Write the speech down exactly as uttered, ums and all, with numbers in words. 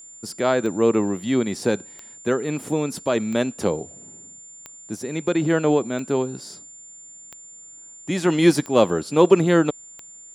this guy that wrote a review, and he said, they're influenced by Mento. Does anybody here know what Mento is? These are music lovers. Nobody here knows